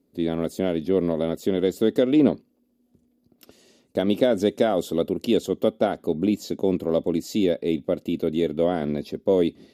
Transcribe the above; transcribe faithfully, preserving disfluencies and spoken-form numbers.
Quotidiano Nazionale, giorno La Nazione, il Resto del Carlino. Kamikaze e caos, la Turchia sotto attacco, blitz contro la polizia e il partito di Erdogan. C'è poi